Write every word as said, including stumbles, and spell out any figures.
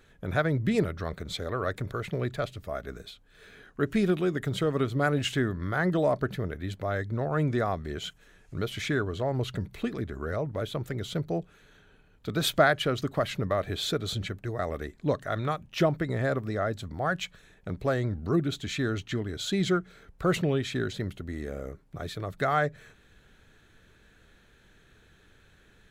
And having been a drunken sailor, I can personally testify to this. Repeatedly, the Conservatives managed to mangle opportunities by ignoring the obvious, and Mister Scheer was almost completely derailed by something as simple to dispatch as the question about his citizenship duality. Look, I'm not jumping ahead of the Ides of March and playing Brutus to Scheer's Julius Caesar. Personally, Scheer seems to be a nice enough guy.